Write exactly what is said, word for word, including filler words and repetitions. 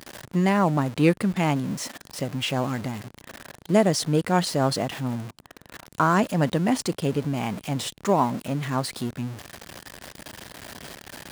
"Now, my dear companions," said Michel Ardan, "let us make ourselves at home. I am a domesticated man and strong in housekeeping."